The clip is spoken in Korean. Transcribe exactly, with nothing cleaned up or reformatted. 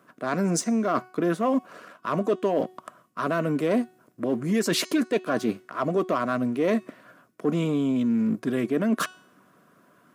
라는 생각. 그래서 아무것도 안 하는 게, 뭐 위에서 시킬 때까지 아무것도 안 하는 게 본인들에게는